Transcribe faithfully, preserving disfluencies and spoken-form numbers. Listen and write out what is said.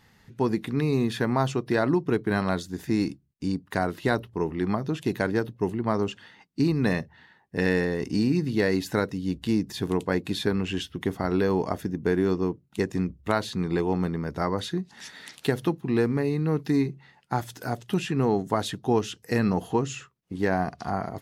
Υποδεικνύει σε εμάς ότι αλλού πρέπει να αναζητηθεί η καρδιά του προβλήματος, και η καρδιά του προβλήματος είναι ε, η ίδια η στρατηγική της Ευρωπαϊκής Ένωσης του κεφαλαίου αυτή την περίοδο για την πράσινη λεγόμενη μετάβαση, και αυτό που λέμε είναι ότι αυ, αυτός είναι ο βασικός ένοχος για α,